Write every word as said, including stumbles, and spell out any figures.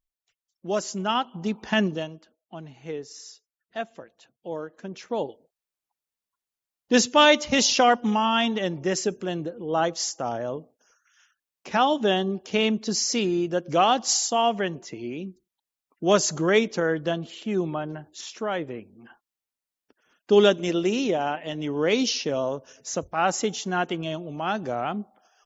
was not dependent on his effort or control. Despite his sharp mind and disciplined lifestyle, Calvin came to see that God's sovereignty was greater than human striving. Tulad ni Leah and ni Rachel sa passage natin ngayong umaga,